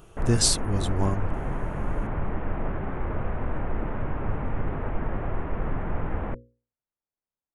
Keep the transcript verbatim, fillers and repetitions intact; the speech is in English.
This was one.